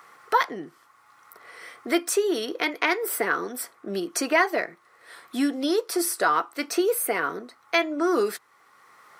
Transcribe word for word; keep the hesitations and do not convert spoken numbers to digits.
button. The T and N sounds meet together. You need to stop the T sound and move